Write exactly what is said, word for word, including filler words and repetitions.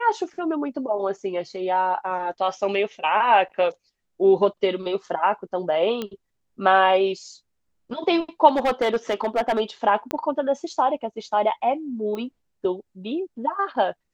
acho o filme muito bom, assim, achei a, a atuação meio fraca, o roteiro meio fraco também, mas não tem como o roteiro ser completamente fraco por conta dessa história, que essa história é muito bizarra.